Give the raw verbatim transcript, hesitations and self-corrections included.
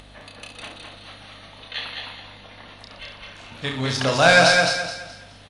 It was the last